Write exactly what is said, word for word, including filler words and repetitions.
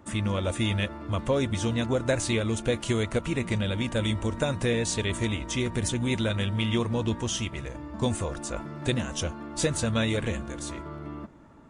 fino alla fine, ma poi bisogna guardarsi allo specchio e capire che nella vita l'importante è essere felici e perseguirla nel miglior modo possibile, con forza, tenacia, senza mai arrendersi.